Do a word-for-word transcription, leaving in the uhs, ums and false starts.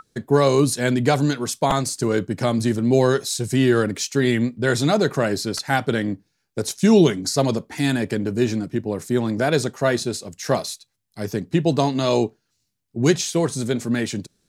it grows and the government response to it becomes even more severe and extreme, there's another crisis happening that's fueling some of the panic and division that people are feeling. That is a crisis of trust. I think people don't know which sources of information